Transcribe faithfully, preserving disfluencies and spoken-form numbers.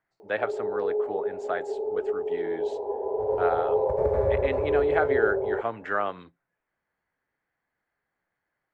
They have some really cool insights with reviews. Um, and, and, you know, you have your, your humdrum